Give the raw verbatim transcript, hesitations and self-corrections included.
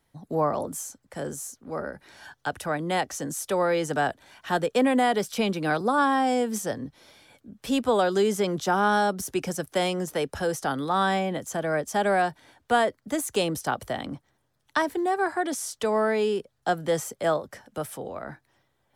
worlds, because we're up to our necks in stories about how the internet is changing our lives and people are losing jobs because of things they post online, et cetera, et cetera. But this GameStop thing, I've never heard a story of this ilk before.